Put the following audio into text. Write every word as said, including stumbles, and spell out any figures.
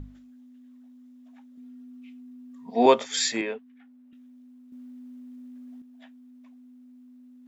Вот все.